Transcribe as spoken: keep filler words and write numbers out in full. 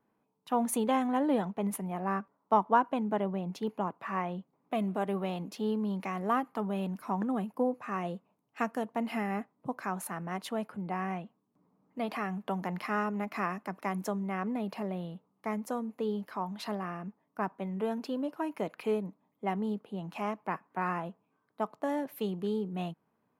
ธงสีแดงและเหลืองเป็นสัญลักษณ์บอกว่าเป็นบริเวณที่ปลอดภัยเป็นบริเวณที่มีการลาดตระเวนของหน่วยกู้ภัยหากเกิดปัญหาพวกเขาสามารถช่วยคุณได้ในทางตรงกันข้ามนะคะกับการจมน้ำในทะเลการโจมตีของฉลามกลับเป็นเรื่องที่ไม่ค่อยเกิดขึ้นและมีเพียงแค่ประปรายดร.ฟีบี เมก